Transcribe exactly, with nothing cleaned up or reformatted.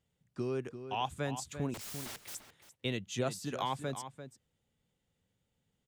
good, good offense, offense twenty, twenty, an adjusted, adjusted offense. offense.